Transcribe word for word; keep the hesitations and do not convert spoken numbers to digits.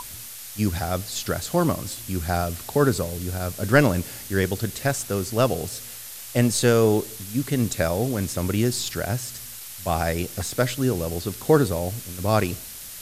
you have stress hormones, you have cortisol, you have adrenaline. You're able to test those levels. And so you can tell when somebody is stressed by especially the levels of cortisol in the body.